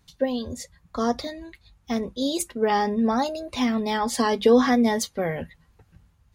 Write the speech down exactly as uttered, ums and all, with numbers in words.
Springs, Cotton, and East Rand mining town outside Johannesburg.